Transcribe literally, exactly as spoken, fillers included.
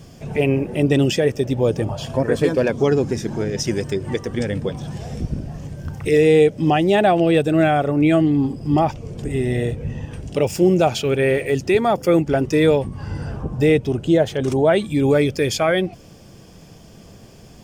en, en denunciar este tipo de temas. Con respecto al acuerdo, ¿qué se puede decir de este, de este primer encuentro? Eh, mañana voy a tener una reunión más eh, profunda sobre el tema. Fue un planteo de Turquía hacia el Uruguay, y Uruguay, ustedes saben,